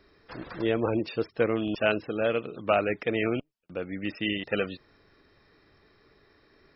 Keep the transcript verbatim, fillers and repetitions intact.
የማንቸስተሩን ቻንስለር ባለቅኔውን በቢቢሲ ቴሌቪዥን